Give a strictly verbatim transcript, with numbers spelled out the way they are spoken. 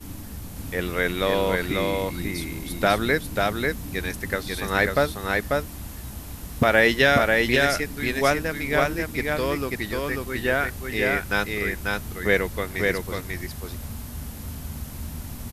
el reloj, el reloj y, y sus tablets, tablet, que en este caso, son, este iPad, caso son iPad. Para ella, para ella viene siendo viene igual, siendo de igual de amigable que todo lo que, que yo tengo ya, tengo ya en, Android, en Android, pero con, mi pero con mis dispositivos.